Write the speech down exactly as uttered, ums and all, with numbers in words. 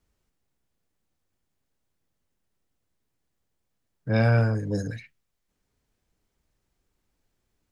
Ah, é verdade.